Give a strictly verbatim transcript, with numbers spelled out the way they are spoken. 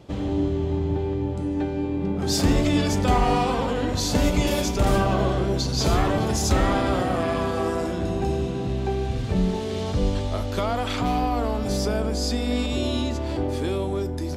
I'm seeking stars, seeking stars inside of the sun. I caught a heart on the seven seas, filled with these